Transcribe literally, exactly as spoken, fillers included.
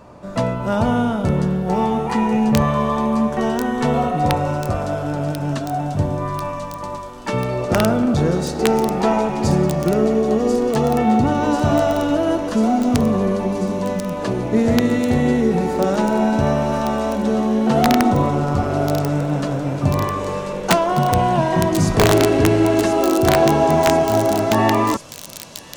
I'm walking on cloud nine. I'm just about to blow my cool if I don't mind. I'm speechless.